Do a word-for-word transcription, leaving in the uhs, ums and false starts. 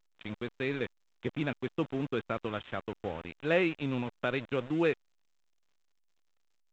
cinque Stelle, che fino a questo punto è stato lasciato fuori. Lei in uno spareggio a due